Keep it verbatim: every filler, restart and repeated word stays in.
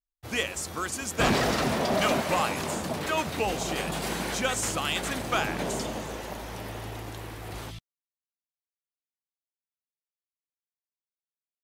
This versus that. No bias, no bullshit. Just science and facts.